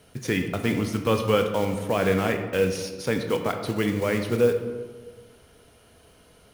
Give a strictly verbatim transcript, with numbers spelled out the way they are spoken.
I think was the buzzword on Friday night as Saints got back to winning ways with it.